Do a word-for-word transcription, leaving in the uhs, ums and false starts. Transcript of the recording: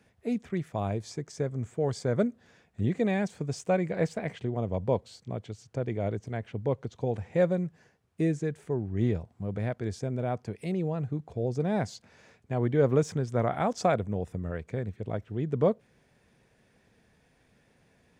eight three five, six seven four seven. And you can ask for the study guide. It's actually one of our books, not just a study guide. It's an actual book. It's called Heaven, Is It For Real? We'll be happy to send that out to anyone who calls and asks. Now, we do have listeners that are outside of North America, and if you'd like to read the book,